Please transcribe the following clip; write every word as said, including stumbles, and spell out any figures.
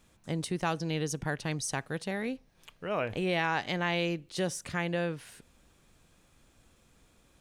in two thousand eight as a part-time secretary. Really? Yeah. And I just kind of